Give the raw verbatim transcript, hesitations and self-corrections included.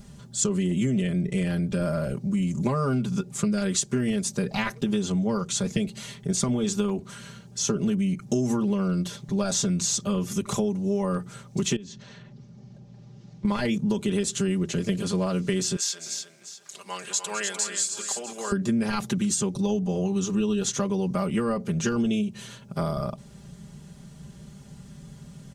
Soviet Union, and uh, we learned th from that experience that activism works. I think in some ways, though, certainly we overlearned the lessons of the Cold War, which is my look at history, which I think has a lot of basis among historians, is the Cold War didn't have to be so global. It was really a struggle about Europe and Germany, uh,